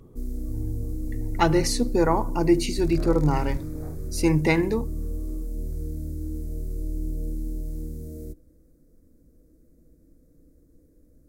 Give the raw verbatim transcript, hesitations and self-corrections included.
Adesso però ha deciso di tornare, sentendo